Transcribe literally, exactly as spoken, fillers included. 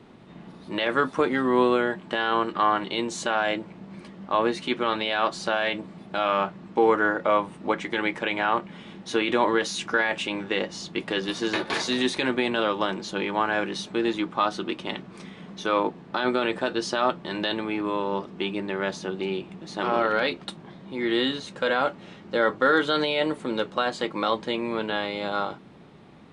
Never put your ruler down on inside. Always keep it on the outside uh, border of what you're going to be cutting out, so you don't risk scratching this, because this is this is just going to be another lens, so you want to have it as smooth as you possibly can. So I'm going to cut this out, and then we will begin the rest of the assembly. Alright, here it is, cut out. There are burrs on the end from the plastic melting when I uh,